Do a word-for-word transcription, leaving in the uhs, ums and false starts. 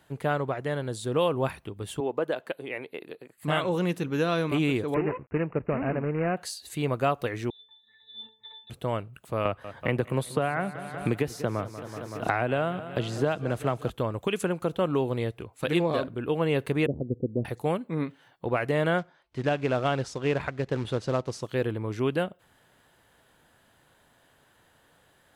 كانوا بعدين نزلوه لوحده، بس هو بدأ ك... يعني مع أغنية البداية ومع إيه فيلم, فيلم كرتون أنيمانياكس في مقاطع جو كرتون، فعندك نص ساعة مقسمة على أجزاء من أفلام كرتون، وكل فيلم كرتون له أغنيته، فإبدأ بالأغنية الكبيرة حقت الضاحكون، وبعدين تلاقي الأغاني الصغيرة حقت المسلسلات الصغيرة اللي موجودة.